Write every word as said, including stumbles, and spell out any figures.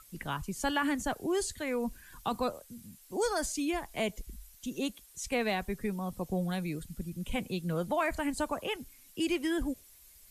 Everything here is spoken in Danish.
gratis. Så lader han sig udskrive og gå ud og siger, at de ikke skal være bekymrede for coronavirusen, fordi den kan ikke noget. Hvorefter han så går ind i Det Hvide Hus